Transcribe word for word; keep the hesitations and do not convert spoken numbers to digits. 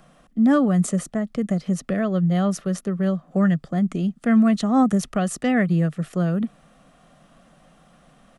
No one suspected that his barrel of nails was the real horn of plenty, from which all this prosperity overflowed.